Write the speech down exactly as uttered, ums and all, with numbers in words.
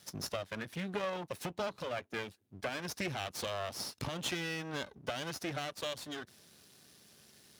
and stuff. And if you go the Football Collective, Dynasty Hot Sauce, punch in Dynasty Hot Sauce in your